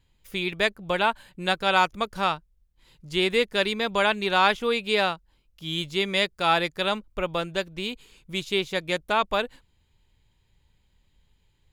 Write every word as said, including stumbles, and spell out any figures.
feedback बड़ा नकारात्मक हा, जेह्दे करी में बड़ा निराश होई गेआ की जे में कार्यक्रम प्रबंधक दी विशेषज्ञता पर